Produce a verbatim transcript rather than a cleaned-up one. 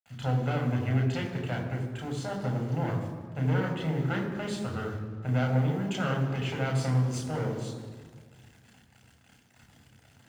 He told them that he would take the captive to a sultan of the north, and there obtain a great price for her, and that when he returned they should have some of the spoils.